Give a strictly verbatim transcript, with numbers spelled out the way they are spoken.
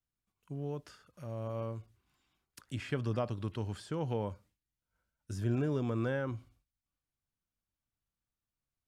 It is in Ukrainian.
От. І ще в додаток до того всього звільнили мене